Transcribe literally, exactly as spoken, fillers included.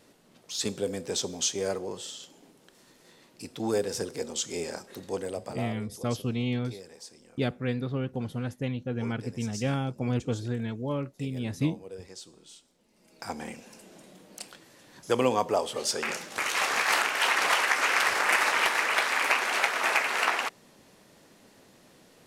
Simplemente somos siervos y tú eres el que nos guía. Tú pones la palabra en Estados Unidos y aprendo sobre cómo son las técnicas de marketing allá, cómo es el proceso de networking y así. En el nombre de Jesús. Amén. Démosle un aplauso al Señor.